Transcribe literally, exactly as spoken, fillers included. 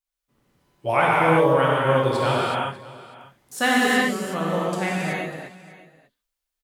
Why portal around the world is dying? Scientists have been working on a long time ahead.